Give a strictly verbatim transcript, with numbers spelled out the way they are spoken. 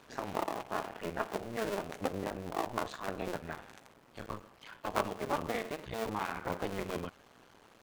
xong bỏ và thì nó cũng như là một bệnh nhân bỏ nội soi ngay lần nào. Dạ vâng. Và một cái vấn đề tiếp theo mà rất là nhiều người